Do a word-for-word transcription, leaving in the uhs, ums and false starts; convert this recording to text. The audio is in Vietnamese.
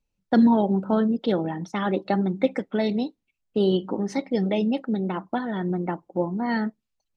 tâm hồn thôi, như kiểu làm sao để cho mình tích cực lên ấy. Thì cuốn sách gần đây nhất mình đọc á, là mình đọc cuốn à,